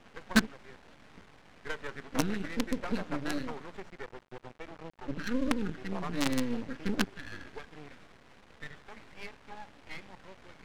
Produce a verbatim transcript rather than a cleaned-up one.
Gracias, diputado. Presidente, estamos hablando, no sé si de romper un récord, pero estoy cierto que hemos roto el